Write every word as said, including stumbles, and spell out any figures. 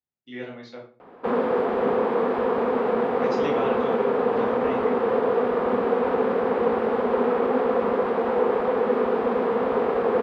Clear हमेशा। पिछली बार जो जब हम नहीं गए थे।